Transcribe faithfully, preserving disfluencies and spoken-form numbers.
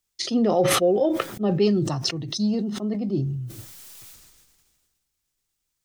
skynde al folop nei binnen ta troch de kieren fan de gerdinen.